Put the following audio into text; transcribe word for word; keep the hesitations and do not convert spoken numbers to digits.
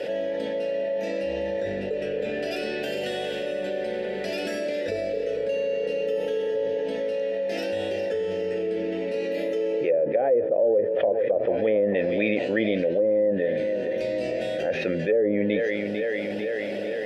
Gaius always talks about the wind and reading the wind, and that's some very unique, very unique